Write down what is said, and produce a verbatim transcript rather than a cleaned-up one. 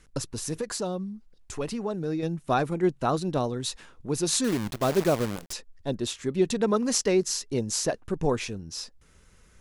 A specific sum, twenty-one million five hundred thousand dollars, was assumed by the government and distributed among the states in set proportions.